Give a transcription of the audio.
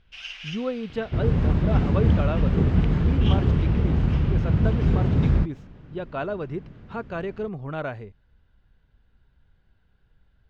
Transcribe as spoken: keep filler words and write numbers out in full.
युएईच्या अल Dhafra हवाई तळावर तीन मार्च एकवीस ते सत्तावीस मार्च एकवीस या कालावधीत हा कार्यक्रम होणार आहे.